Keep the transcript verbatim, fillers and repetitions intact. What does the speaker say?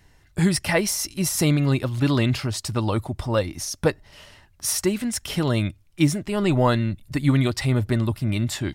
whose case is seemingly of little interest to the local police. But Stephen's killing isn't the only one that you and your team have been looking into.